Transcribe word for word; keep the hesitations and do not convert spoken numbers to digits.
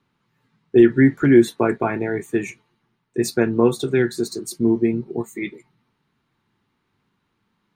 They reproduce by binary fission. They spend most of their existence moving or feeding.